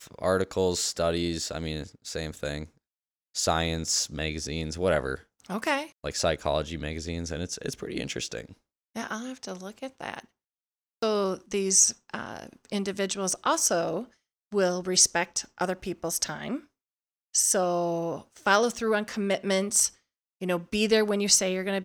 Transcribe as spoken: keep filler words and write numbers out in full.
articles, studies. I mean, same thing. Science magazines, whatever. Okay. Like psychology magazines, and it's it's pretty interesting. Yeah, I'll have to look at that. So these uh, individuals also will respect other people's time. So follow through on commitments. You know, be there when you say you're going to